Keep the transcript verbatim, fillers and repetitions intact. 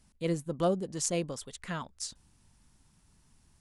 It is the blow that disables which counts.